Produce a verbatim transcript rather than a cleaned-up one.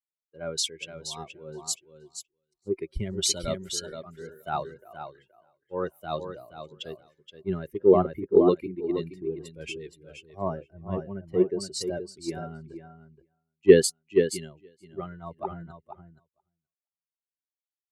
that I was searching I was searching was was like a camera setup set up under a thousand dollars or a thousand dollars, which I, you know, I think a lot of people looking to get into it, especially especially oh, I, I might want to take this a step beyond beyond just just you know running out behind out behind them.